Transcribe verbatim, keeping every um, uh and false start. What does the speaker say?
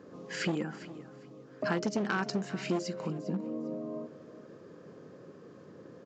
vier. Halte den Atem für vier Sekunden.